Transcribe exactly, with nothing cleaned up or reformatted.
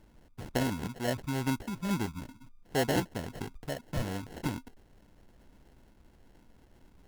The families lost more than two hundred men, for both sides with pet fire and